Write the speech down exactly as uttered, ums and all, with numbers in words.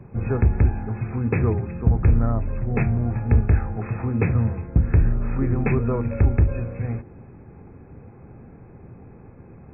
Justice and freedom, organized for a movement of freedom. Freedom without truth just ain't